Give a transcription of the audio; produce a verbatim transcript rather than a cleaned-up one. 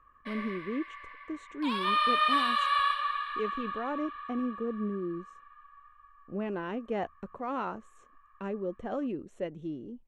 When he reached the stream, it asked if he brought it any good news. "When I get across, I will tell you," said he.